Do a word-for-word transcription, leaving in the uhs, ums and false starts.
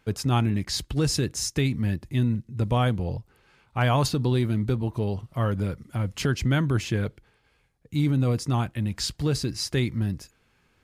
It's not an explicit statement in the Bible. I also believe in biblical or the uh, church membership, even though it's not an explicit statement.